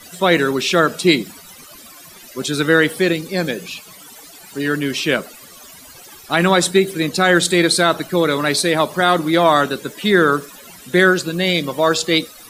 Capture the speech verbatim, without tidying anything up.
fighter with sharp teeth, which is a very fitting image for your new ship. I know I speak for the entire state of South Dakota when I say how proud we are that the pier bears the name of our state